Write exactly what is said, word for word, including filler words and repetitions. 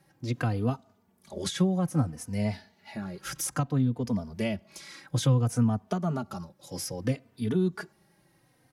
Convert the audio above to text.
次回はお正月なんですね。はい、ふつかということなので、お正月真っ只中の放送でゆるーく